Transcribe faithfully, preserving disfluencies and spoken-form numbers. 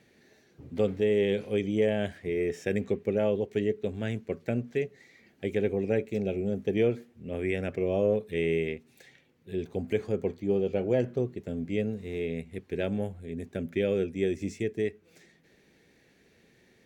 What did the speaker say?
donde hoy día eh, se han incorporado dos proyectos más importantes. Hay que recordar que en la reunión anterior nos habían aprobado eh, el complejo deportivo de Ragüe Alto, que también eh, esperamos en este ampliado del día diecisiete